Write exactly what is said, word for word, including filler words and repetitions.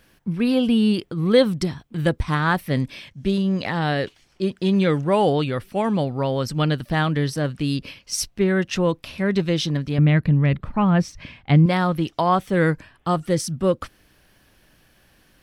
really lived the path and being uh, in, in your role, your formal role as one of the founders of the Spiritual Care Division of the American Red Cross, and now the author of this book,